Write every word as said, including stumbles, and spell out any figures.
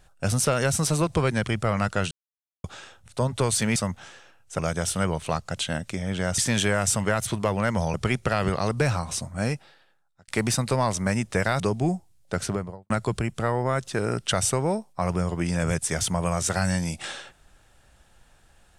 Ja som sa, ja som sa zodpovedne pripravil na každý. V tomto si myslím, sa dať, ja som nebol flakač nejaký, hej, že ja myslím, že ja som viac futbalu nemohol, pripravil, ale behal som, hej. A keby som to mal zmeniť teraz dobu, tak sa budem rovnako pripravovať časovo, ale budem robiť iné veci. Ja som mal veľa zranení.